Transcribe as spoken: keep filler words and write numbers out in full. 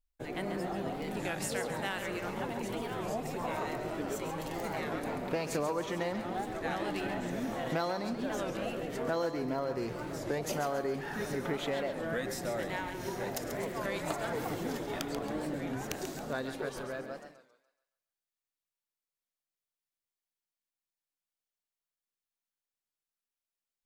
And then you got to start with that, or you don't have anything else. Thanks. And what was your name? Melody. Melanie? Melody. Melody, Melody. Thanks, Melody. We appreciate it. Great story. Great stuff. So I just press the red button.